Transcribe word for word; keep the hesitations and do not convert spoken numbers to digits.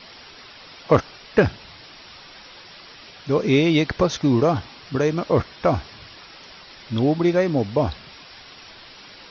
ørte. Da jeg gikk på skolen, ble jeg med ørta. Nå blir jeg mobba.